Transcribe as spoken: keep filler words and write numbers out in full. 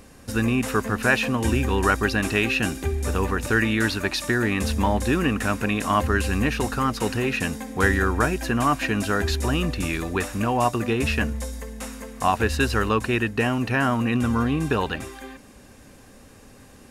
The need for professional legal representation. With over thirty years of experience, Muldoon and Company offers initial consultation where your rights and options are explained to you with no obligation. Offices are located downtown in the Marine Building.